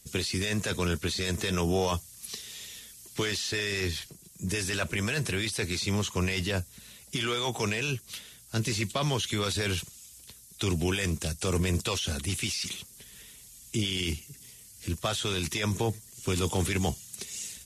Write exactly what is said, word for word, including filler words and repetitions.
presidenta, con el presidente Noboa, pues eh, desde la primera entrevista que hicimos con ella y luego con él, anticipamos que iba a ser turbulenta, tormentosa, difícil. Y el paso del tiempo, pues lo confirmó.